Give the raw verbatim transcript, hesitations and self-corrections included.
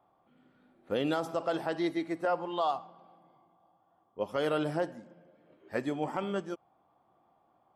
فإن أصدق الحديث كتاب الله، وخير الهدي هدي محمد